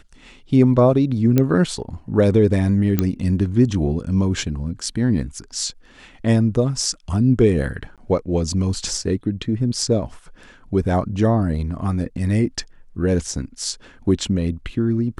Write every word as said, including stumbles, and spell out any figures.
He embodied universal rather than merely individual emotional experiences, and thus unbared what was most sacred to himself without jarring on the innate reticence which made purely